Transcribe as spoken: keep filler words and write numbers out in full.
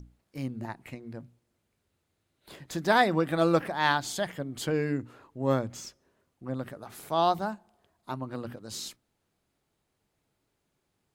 in that kingdom. Today we're going to look at our second two words. We're going to look at the Father and we're going to look at the Spirit.